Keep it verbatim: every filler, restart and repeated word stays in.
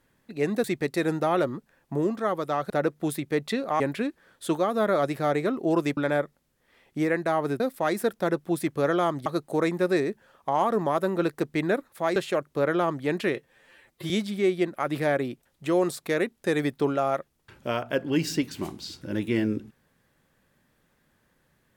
எந்த ஊசி பெற்றிருந்தாலும் மூன்றாவதாக தடுப்பூசி பெற்று என்று சுகாதார அதிகாரிகள் உறுதியுள்ளனர். இரண்டாவது ஃபைசர் தடுப்பூசி பெறலாம், குறைந்தது ஆறு மாதங்களுக்கு பின்னர் ஃபைசர் ஷாட் பெறலாம் என்று டிஜிஏயின் அதிகாரி ஜோன் ஸ்கெரிட் தெரிவித்துள்ளார். Uh, at least six months. And again,